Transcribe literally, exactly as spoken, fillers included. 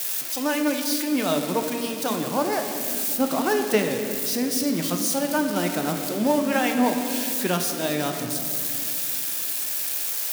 隣のいち組はごろくにんいたのに、あれなんかあえて先生に外されたんじゃないかなって思うぐらいのクラス替えがあったんですよ。